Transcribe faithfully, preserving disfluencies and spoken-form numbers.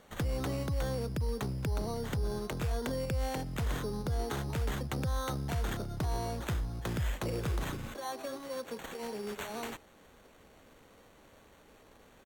Ты меня, я буду позу пьяные смс, мой сигнал эс о эс. И у тебя ко мне потерян глаз.